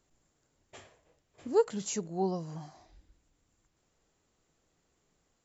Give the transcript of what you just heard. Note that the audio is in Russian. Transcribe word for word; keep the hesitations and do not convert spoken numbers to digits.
выключи голову